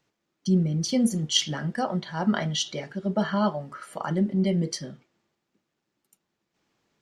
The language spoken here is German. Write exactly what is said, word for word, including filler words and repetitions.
Die Männchen sind schlanker und haben eine stärkere Behaarung, vor allem in der Mitte.